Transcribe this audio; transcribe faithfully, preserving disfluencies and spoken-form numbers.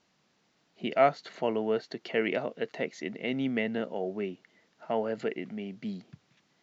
he asked followers to carry out attacks in any manner or way however IT may be